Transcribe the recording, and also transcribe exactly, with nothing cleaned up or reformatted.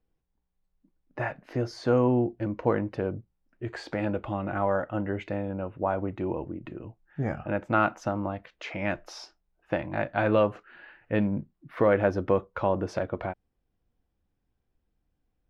that feels so important to expand upon our understanding of why we do what we do. Yeah. And it's not some like chance thing. I, I love, and Freud has a book called The Psychopath.